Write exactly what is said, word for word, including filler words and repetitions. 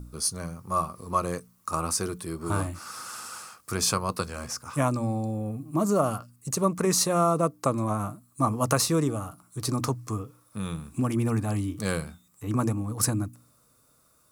ですね、まあ、生まれ変わらせるという部分、はい、プレッシャーもあったんじゃないですか。いや、あのー、まずは一番プレッシャーだったのは、まあ、私よりはうちのトップ、うん、森みのりであり、ええ、今でもお世話になって